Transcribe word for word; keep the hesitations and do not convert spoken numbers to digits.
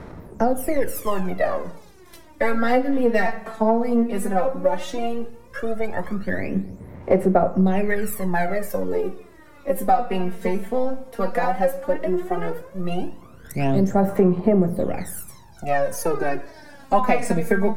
I would say it slowed me down. It reminded me that calling isn't about rushing, proving, or comparing. It's about my race and my race only. It's about being faithful to what God has put in front of me yeah. and trusting Him with the rest. Yeah, that's so good. Okay, so before